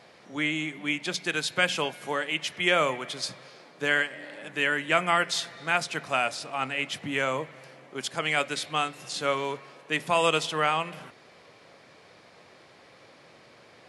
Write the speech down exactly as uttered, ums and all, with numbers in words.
We, we just did a special for H B O, which is their, their Young Arts Masterclass on H B O, which is coming out this month. So they followed us around.